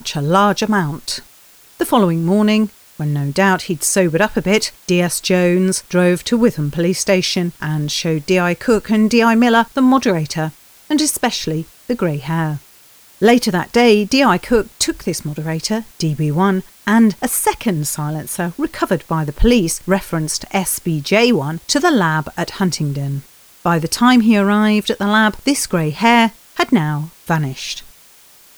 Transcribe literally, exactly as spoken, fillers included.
such a large amount. The following morning, when no doubt he'd sobered up a bit, D S Jones drove to Witham Police Station and showed D I Cook and D I Miller the moderator, and especially the grey hair. Later that day, D I Cook took this moderator, D B one, and a second silencer recovered by the police, referenced S B J one, to the lab at Huntingdon. By the time he arrived at the lab, this grey hair had now vanished.